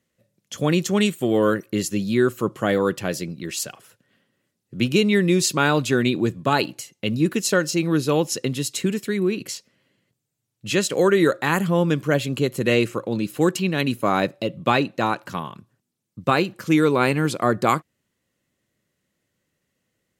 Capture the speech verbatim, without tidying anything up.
twenty twenty-four is the year for prioritizing yourself. Begin your new smile journey with Byte, and you could start seeing results in just two to three weeks. Just order your at-home impression kit today for only fourteen ninety-five at byte dot com. Byte clear liners are doc-